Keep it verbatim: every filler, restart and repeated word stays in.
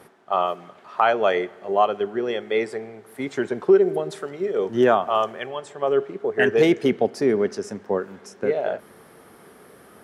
um, highlight a lot of the really amazing features, including ones from you, yeah, um, and ones from other people here. And that, pay people too, which is important. That, yeah.